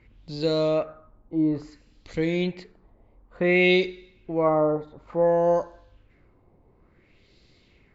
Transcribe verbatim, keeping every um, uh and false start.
The is print he was for